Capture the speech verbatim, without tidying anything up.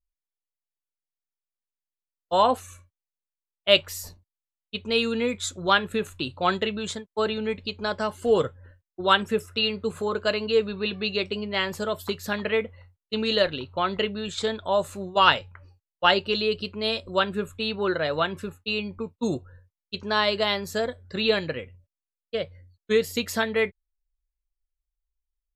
Of x कितने units one fifty, contribution per unit कितना था four, one fifty into four करेंगे we will be getting in answer of six hundred. Similarly contribution of Y, Y के लिए कितने one fifty बोल रहा है, वन फिफ्टी इंटू टू कितना आएगा आंसर थ्री हंड्रेड। ठीक है, फिर सिक्स हंड्रेड